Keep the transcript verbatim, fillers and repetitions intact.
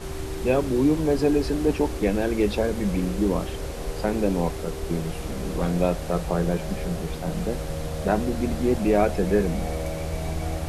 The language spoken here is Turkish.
Ya bu uyum meselesinde çok genel geçer bir bilgi var. Sen de muhakkak duymuşsundur. Ben de hatta paylaşmışımdır sen de. Ben bu bilgiye biat ederim yani.